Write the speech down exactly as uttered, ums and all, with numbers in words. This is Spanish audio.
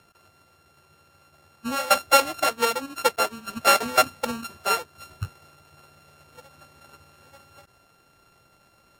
Nuevas calles se abrieron y se pavimentaron las principales.